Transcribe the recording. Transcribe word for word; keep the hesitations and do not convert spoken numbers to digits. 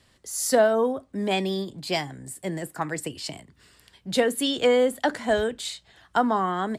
So many gems in this conversation. Josie is a coach, a mom,